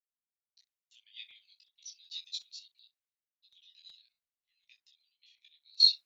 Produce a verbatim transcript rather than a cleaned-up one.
Se veia que una altra persona gent disfressable, la qual ella era, però en aquest tema no m'hi ficaré pas.